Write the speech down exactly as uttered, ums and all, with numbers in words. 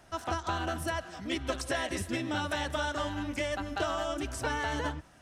Auf der anderen Seite, mittags Zeit ist nimmer weit, warum geht denn da nix weiter?